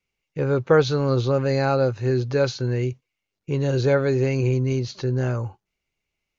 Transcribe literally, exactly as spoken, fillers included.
If a person is living out of his destiny, he knows everything he needs to know.